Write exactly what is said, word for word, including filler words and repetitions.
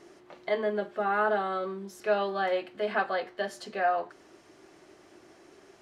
And then the bottoms go like, they have like this to go